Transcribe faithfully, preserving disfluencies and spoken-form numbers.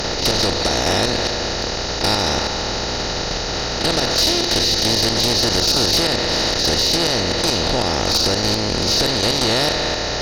叫做白。啊，那么气体今生今世的视线是限定化生生缘也。